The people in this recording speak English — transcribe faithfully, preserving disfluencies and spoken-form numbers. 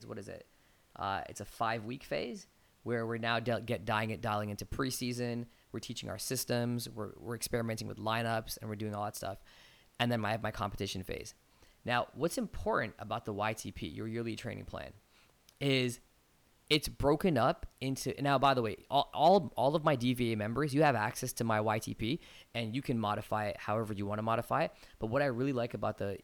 what is it? Uh, it's a five-week phase where we're now de- get dying it, dialing into preseason. We're teaching our systems. We're we're experimenting with lineups, and we're doing all that stuff. And then I have my competition phase. Now, what's important about the Y T P, your yearly training plan, is it's broken up into. Now, by the way, all all, all of my D V A members, you have access to my Y T P, and you can modify it however you want to modify it. But what I really like about the